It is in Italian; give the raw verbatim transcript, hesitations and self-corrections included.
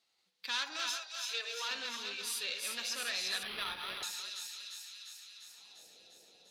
Carlos e Juan Luis e una sorella, Milagros.